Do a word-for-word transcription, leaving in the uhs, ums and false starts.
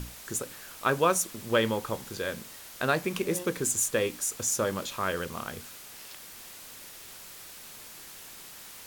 because like, I was way more confident. And I think it is because the stakes are so much higher in life.